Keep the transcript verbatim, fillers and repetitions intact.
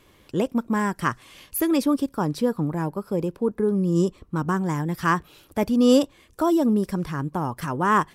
เล็กมากๆค่ะซึ่งในช่วงคิดก่อนเชื่อของเราก็เคยได้พูดเรื่องนี้มาบ้างแล้วนะคะแต่ทีนี้ก็ยังมีคำถามต่อค่ะว่า